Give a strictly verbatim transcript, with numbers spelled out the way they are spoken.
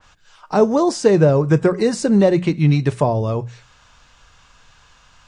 I will say, though, that there is some netiquette you need to follow.